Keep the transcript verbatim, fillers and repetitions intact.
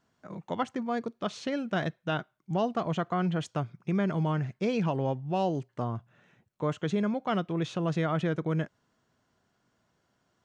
kovasti vaikuttaa siltä, että valtaosa kansasta nimenomaan ei halua valtaa, koska siinä mukana tulisi sellaisia asioita kuin